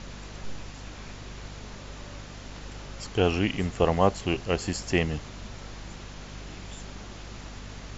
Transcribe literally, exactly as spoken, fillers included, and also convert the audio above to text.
скажи информацию о системе